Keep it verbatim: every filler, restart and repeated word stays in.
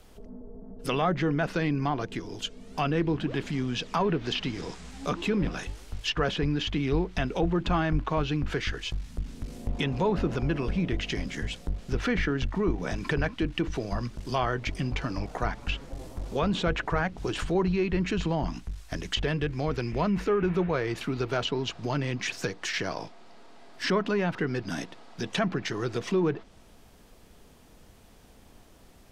The larger methane molecules, unable to diffuse out of the steel, accumulate, stressing the steel and over time causing fissures. In both of the middle heat exchangers, the fissures grew and connected to form large internal cracks. One such crack was forty-eight inches long and extended more than one-third of the way through the vessel's one-inch thick shell. Shortly after midnight, the temperature of the fluid